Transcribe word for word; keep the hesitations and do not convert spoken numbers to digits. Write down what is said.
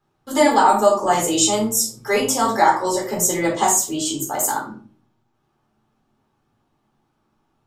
With their loud vocalizations, great-tailed grackles are considered a pest species by some.